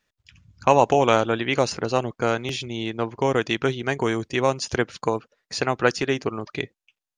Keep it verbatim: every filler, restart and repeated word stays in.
Avapoolajal oli vigastada saanud ka Nižni Novgorodi põhimängujuht Ivan Strebkov, kes enam platsile ei tulnudki.